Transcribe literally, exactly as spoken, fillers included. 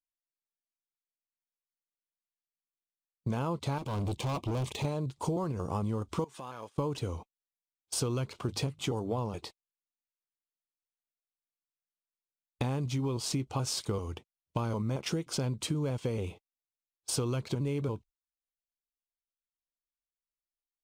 Now tap on the top left-hand corner on your profile photo. Select Protect Your Wallet. And you will see passcode, biometrics and two F A. Select Enable.